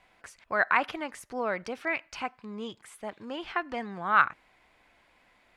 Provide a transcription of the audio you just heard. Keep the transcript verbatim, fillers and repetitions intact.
where I can explore different techniques that may have been lost.